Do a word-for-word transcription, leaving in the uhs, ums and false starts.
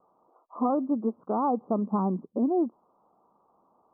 hard to describe sometimes, and it's